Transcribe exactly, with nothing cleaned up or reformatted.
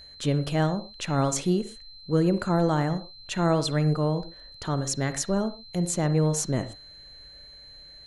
Jim Kell, Charles Heath, William Carlisle, Charles Ringgold, Thomas Maxwell, and Samuel Smith.